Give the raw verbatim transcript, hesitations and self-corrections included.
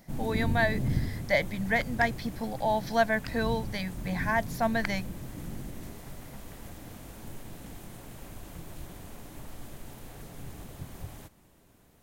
poem out that had been written by people of Liverpool. They, we had some of the